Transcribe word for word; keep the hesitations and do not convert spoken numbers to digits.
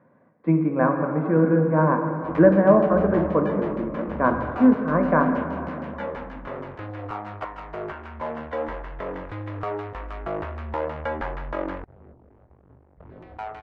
จริงๆแล้วมันไม่ใช่เรื่องยากและแม้ว่าเขาจะเป็นคนผิวสีเหมือนกันชื่อคล้ายกัน